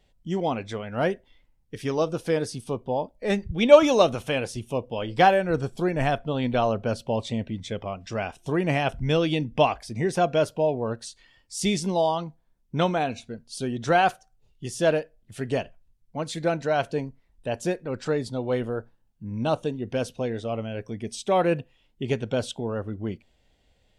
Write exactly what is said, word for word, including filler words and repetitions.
you want to join, right? If you love the fantasy football, and we know you love the fantasy football, you got to enter the three and a half million dollar Best Ball Championship on Draft. Three and a half million bucks. And here's how Best Ball works: season long, no management. So you draft, you set it, you forget it. Once you're done drafting, that's it. No trades, no waiver, nothing. Your best players automatically get started. You get the best score every week.